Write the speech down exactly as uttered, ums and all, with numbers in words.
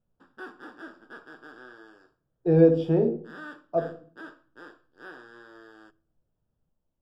Evet şey. At-